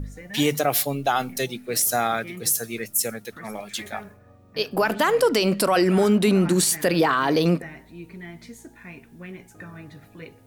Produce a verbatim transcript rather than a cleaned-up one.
pietra fondante di questa, di questa direzione tecnologica. E guardando dentro al mondo industriale, in